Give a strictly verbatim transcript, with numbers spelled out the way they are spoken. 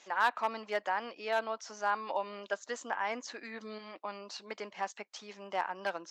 Klar kommen wir dann eher nur zusammen, um das Wissen einzuüben und mit den Perspektiven der anderen